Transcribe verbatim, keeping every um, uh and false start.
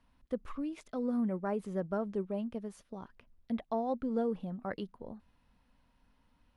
The priest alone arises above the rank of his flock, and all below him are equal.